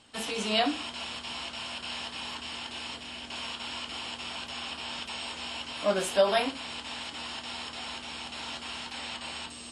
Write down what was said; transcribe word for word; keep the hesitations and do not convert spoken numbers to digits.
this museum. Or this building.